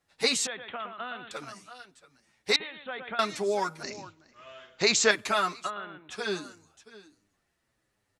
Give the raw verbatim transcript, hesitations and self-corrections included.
He said, come unto me. He didn't say, come toward me. He said, come unto